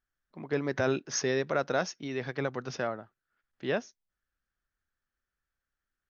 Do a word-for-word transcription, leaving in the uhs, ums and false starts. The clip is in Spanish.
Como que el metal cede para atrás y deja que la puerta se abra. ¿Pillas?